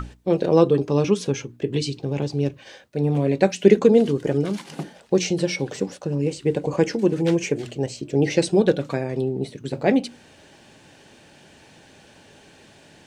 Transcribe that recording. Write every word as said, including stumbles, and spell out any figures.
Вот, ладонь положу свою, чтобы приблизительно размер понимали. Так что рекомендую, прям нам очень зашел. Ксюха сказала, я себе такой хочу, буду в нем учебники носить. У них сейчас мода такая, они не с рюкзаками.